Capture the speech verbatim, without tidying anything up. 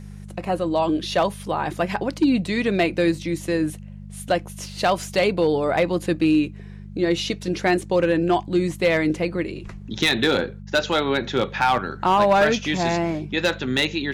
like has a long shelf life. Like, how, what do you do to make those juices like shelf stable or able to be, you know, shipped and transported and not lose their integrity? You can't do it. That's why we went to a powder. Oh, like fresh okay. juices, you have to make it yourself.